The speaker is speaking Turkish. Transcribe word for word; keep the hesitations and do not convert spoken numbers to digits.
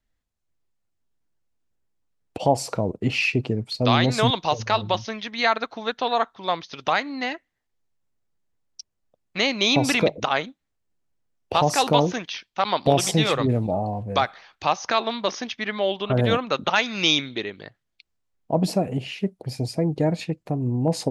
Pascal eşek herif, sen Dyne ne nasıl bir oğlum? Pascal adam? basıncı bir yerde kuvvet olarak kullanmıştır. Dyne ne? Ne? Neyin birimi Pascal, Dyne? Pascal Pascal basınç. Tamam, onu basınç biliyorum. birimi abi. Bak, Pascal'ın basınç birimi olduğunu Hani biliyorum da Dyne neyin birimi? abi sen eşek misin? Sen gerçekten nasıl